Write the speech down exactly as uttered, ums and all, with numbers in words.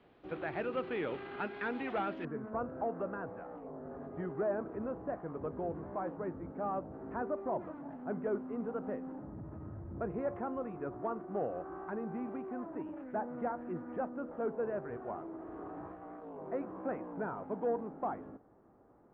At the head of the field, and Andy Rouse is in front of the Mazda. Hugh Graham, in the second of the Gordon Spice Racing cars, has a problem and goes into the pit. But here come the leaders once more, and indeed we can see that gap is just as close as ever it was. Eighth place now for Gordon Spice.